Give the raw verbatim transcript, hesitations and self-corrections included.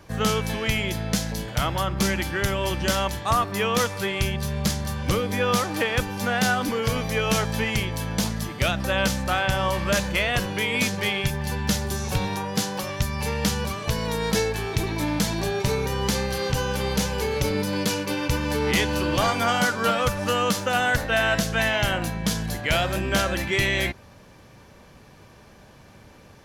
So sweet, come on pretty girl, jump off your seat. Move your hips now, move your feet. You got that style that can't be beat. It's a long hard road, so start that band. We got another gig.